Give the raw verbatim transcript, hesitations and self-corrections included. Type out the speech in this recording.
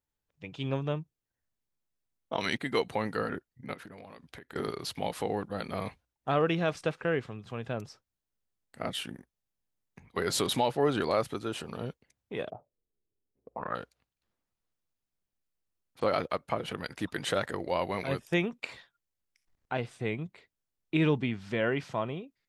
thinking of them. I mean, you could go point guard, you know, if you don't want to pick a small forward right now. I already have Steph Curry from the twenty tens. Got you. Wait, so small forward is your last position, right? Yeah. All right. So I, I probably should have been keeping track of what I went I with. think I think it'll be very funny